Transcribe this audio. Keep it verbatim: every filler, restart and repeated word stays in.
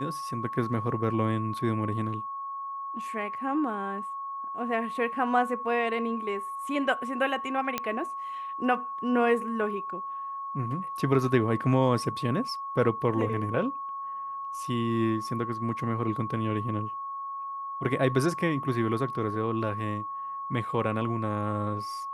Yo sí siento que es mejor verlo en su idioma original. Shrek jamás. O sea, Shrek jamás se puede ver en inglés. Siendo, siendo latinoamericanos, no, no es lógico. Ujú. Sí, por eso te digo, hay como excepciones, pero por lo Sí. general, sí siento que es mucho mejor el contenido original. Porque hay veces que inclusive los actores de doblaje mejoran algunas